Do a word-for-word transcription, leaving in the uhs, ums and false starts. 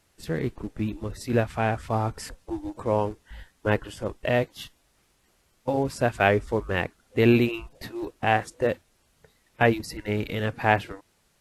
sir, it could be Mozilla Firefox, Google Chrome, Microsoft Edge, or Safari for Mac. The link to ask that are using a and a password